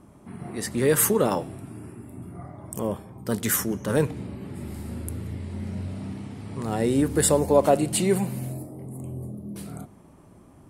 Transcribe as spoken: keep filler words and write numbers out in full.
Esse aqui já ia furar, ó. Ó, tanto de furo, tá vendo? Aí o pessoal não coloca aditivo.